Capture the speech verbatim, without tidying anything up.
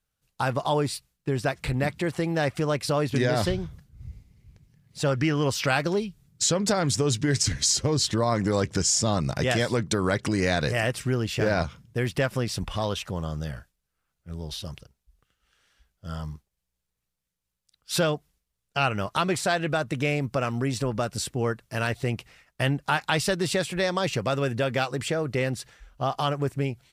I've always, there's that connector thing that I feel like has always been yeah. missing. So it'd be a little straggly. Sometimes those beards are so strong, they're like the sun. I yes. can't look directly at it. Yeah, it's really shiny. Yeah. There's definitely some polish going on there. A little something. Um. So, I don't know. I'm excited about the game, but I'm reasonable about the sport. And I think, and I, I said this yesterday on my show. By the way, the Doug Gottlieb show, Dan's uh, on it with me.